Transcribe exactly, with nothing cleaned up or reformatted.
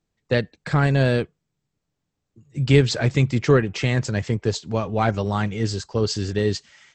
that kind of gives, I think, Detroit a chance, and I think this why the line is as close as it is.